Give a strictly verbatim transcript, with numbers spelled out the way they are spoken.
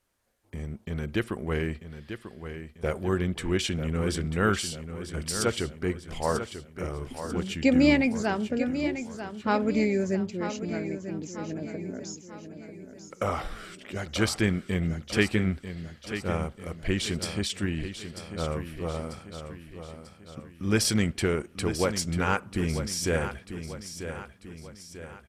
in in a different way. In a different way, that word intuition, you know, as a nurse, you know, it's such a big part of what you do. Give me an example. Give me an example. How would you use intuition when making a decision as a nurse? Uh, just in in taking uh, a patient's history of uh, listening to to what's not being said.